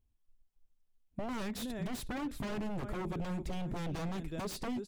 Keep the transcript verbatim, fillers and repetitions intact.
Next, despite fighting the COVID nineteen pandemic, the state